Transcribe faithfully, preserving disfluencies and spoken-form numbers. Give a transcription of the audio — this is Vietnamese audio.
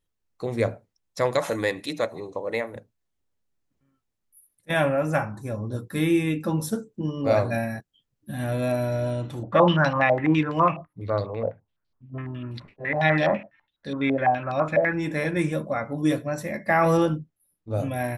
công việc trong các phần mềm kỹ thuật của bọn em nữa. Thế là nó giảm thiểu được cái công sức, ừ, gọi Vâng, là ờ, thủ công hàng ngày đi đúng không? vâng đúng rồi. Ừ, thấy hay đấy. Tại vì là nó sẽ như thế thì hiệu quả công việc nó sẽ cao hơn Vâng. mà